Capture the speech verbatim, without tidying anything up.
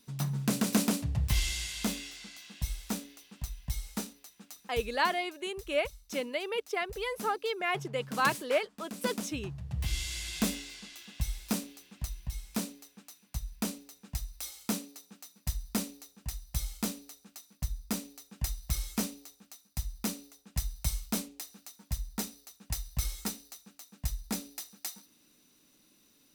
अगिला रवि दिन के चेन्नई में चैंपियंस हॉकी मैच देखबाक लेल उत्सुक छी।